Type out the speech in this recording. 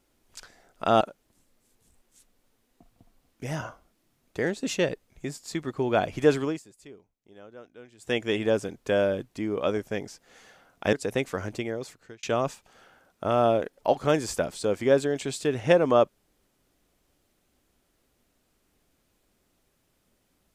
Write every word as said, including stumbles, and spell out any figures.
Uh, yeah, Darren's the shit. He's a super cool guy. He does releases too. You know, don't don't just think that he doesn't uh, do other things. I, I think for hunting arrows for Khrushchev, uh, all kinds of stuff. So if you guys are interested, hit him up.